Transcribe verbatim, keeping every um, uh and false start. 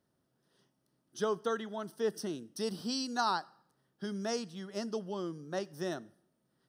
Job thirty-one fifteen. Did he not who made you in the womb make them?